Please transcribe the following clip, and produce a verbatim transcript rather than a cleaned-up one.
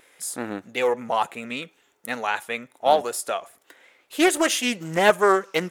Mm-hmm. They were mocking me and laughing, all mm. this stuff. Here's what she never, in